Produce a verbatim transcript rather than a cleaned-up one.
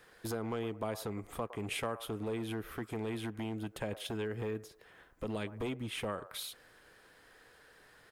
use that money to buy some fucking sharks with laser, freaking laser beams attached to their heads, but like baby sharks.